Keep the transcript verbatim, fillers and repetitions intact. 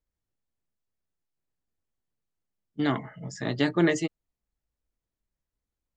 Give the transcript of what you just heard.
No, o sea, ya con ese,